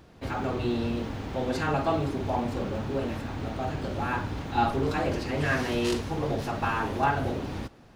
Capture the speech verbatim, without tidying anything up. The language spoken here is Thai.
ครับเรามีโปรโมชั่นแล้วก็มีคูปองส่วนลดด้วยนะครับแล้วก็ถ้าเกิดว่าคุณลูกค้าอยากจะใช้งานในพวกระบบสปาหรือว่าระบบ